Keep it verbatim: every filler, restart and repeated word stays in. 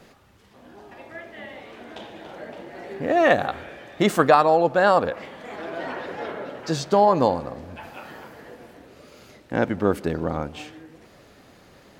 Happy birthday. Yeah, he forgot all about it. Just dawned on him. Happy birthday, Raj.